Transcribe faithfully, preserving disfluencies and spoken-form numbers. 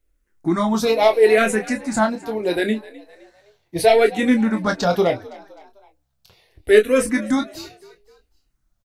Kunoo Museedhaaf Eeliyaas achitti isaanitti mul'atanii isaa wajjin inni dubbachaa turan. Phexros gidduutti